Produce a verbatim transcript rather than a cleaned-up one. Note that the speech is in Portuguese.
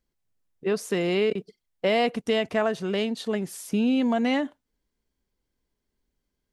Eu sei. É que tem aquelas lentes lá em cima, né?